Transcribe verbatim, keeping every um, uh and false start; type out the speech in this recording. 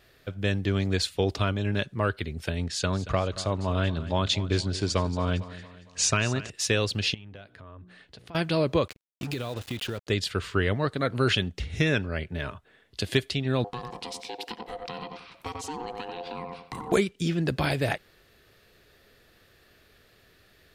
I've been doing this full-time internet marketing thing, selling products online and launching businesses online. silent sales machine dot com. It's a five dollar book. You get all the future updates for free. I'm working on version ten right now. It's a fifteen-year-old book that just keeps getting updated. That's the only thing I have. Wait even to buy that.